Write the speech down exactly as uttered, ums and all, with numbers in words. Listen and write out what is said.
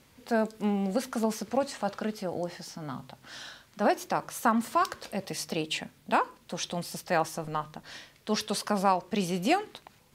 высказался против открытия офиса НАТО. Давайте так, сам факт этой встречи, да, то, что он состоялся в НАТО, то, что сказал президент,